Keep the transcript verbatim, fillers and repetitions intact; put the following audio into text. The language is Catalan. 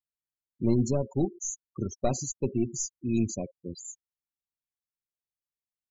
Menja cucs, crustacis petits i insectes.